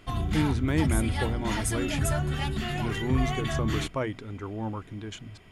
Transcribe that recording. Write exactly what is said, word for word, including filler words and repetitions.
King's May men for him on his way ship, and his wounds get some respite under warmer conditions.